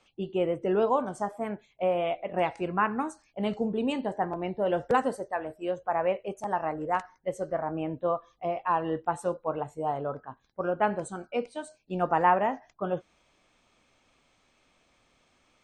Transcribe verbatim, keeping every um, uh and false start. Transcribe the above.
y que desde luego nos hacen eh, reafirmarnos en el cumplimiento hasta el momento de los plazos establecidos para ver hecha la realidad del soterramiento eh, al paso por la ciudad de Lorca. Por lo tanto, son hechos y no palabras con los